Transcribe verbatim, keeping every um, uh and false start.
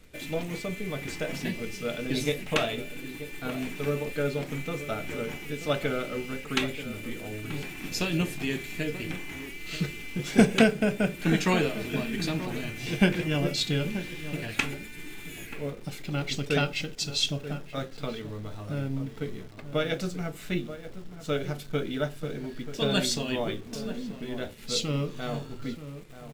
Along with something like a step sequence there, and then you hit play, and the robot goes off and does that. So it's like a, a recreation of the old. Is that enough for the Okie Can we try that as a live example there? Yeah, let's do it. Okay. Well, I can actually catch it to stop it. I can't even remember how um, I put you. But it doesn't have feet, so you have to put your left foot. It will be turning left side, right. But left side. Your left foot so, out will be.